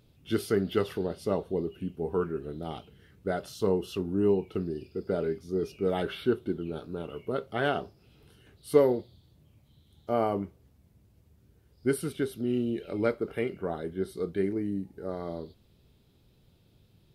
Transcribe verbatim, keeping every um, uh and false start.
just saying just for myself, whether people heard it or not. That's so surreal to me that that exists, that I've shifted in that manner, but I have. So, um, this is just me, uh, let the paint dry, just a daily, uh,